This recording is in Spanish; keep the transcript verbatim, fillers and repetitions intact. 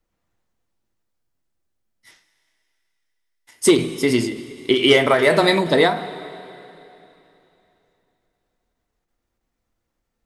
Sí, sí, sí, sí. Y, y en realidad también me gustaría